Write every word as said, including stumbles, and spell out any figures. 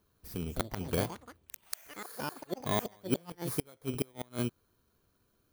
있습니다. 현재. 어, 유아인 씨 같은 경우는